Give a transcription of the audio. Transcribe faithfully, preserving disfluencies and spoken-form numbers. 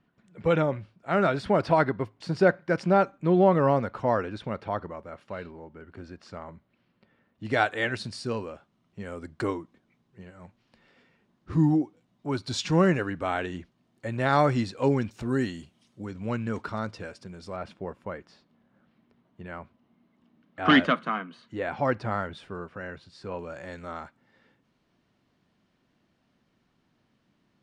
But um, I don't know. I just want to talk about, since that that's not no longer on the card. I just want to talk about that fight a little bit because it's um, you got Anderson Silva, you know, the GOAT, you know, who was destroying everybody, and now he's oh and three with one no contest in his last four fights. You know, pretty uh, tough times. Yeah, hard times for for Anderson Silva, and uh,